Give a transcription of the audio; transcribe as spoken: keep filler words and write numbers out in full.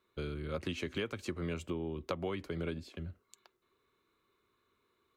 отличие клеток, типа, между тобой и твоими родителями?